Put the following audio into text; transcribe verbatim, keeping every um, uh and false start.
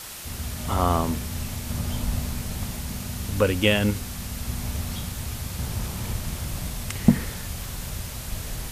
Um, but again,